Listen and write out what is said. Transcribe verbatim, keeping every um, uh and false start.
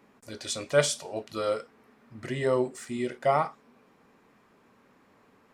Dit is een test op de Brio vier K.